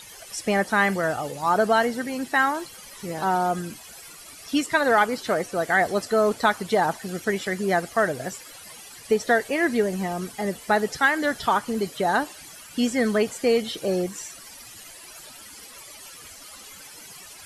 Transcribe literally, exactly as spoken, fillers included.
span of time where a lot of bodies are being found. Yeah. Um, he's kind of their obvious choice. They're like, all right, let's go talk to Jeff because we're pretty sure he has a part of this. They start interviewing him, and it's, by the time they're talking to Jeff, he's in late stage AIDS.